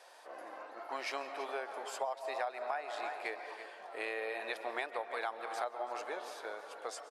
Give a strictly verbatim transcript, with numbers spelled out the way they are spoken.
O conjunto de, que o pessoal esteja ali mais e que eh, neste momento, ou para amanhã passado, vamos ver se, se